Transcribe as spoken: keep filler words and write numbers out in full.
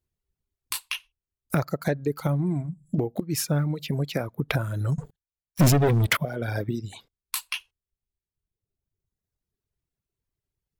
Akakadde kamu bw'okubisaamu kimu kyakutaano ziba emitwalo abiri.